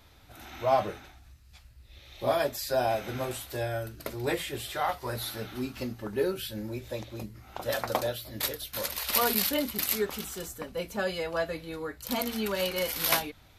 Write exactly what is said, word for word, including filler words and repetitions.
Robert. Well, it's uh, the most uh, delicious chocolates that we can produce, and we think we have the best in Pittsburgh. Well, you've been, you're consistent. They tell you whether you were ten and you ate it, and now you're